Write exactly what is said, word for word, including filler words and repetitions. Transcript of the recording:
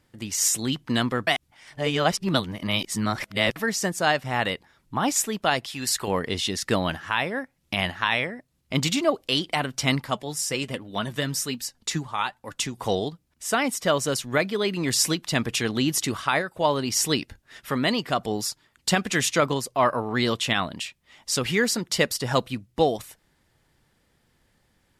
The sleep number. Ever since I've had it, my sleep I Q score is just going higher and higher. And did you know eight out of ten couples say that one of them sleeps too hot or too cold? Science tells us regulating your sleep temperature leads to higher quality sleep. For many couples, temperature struggles are a real challenge. So here are some tips to help you both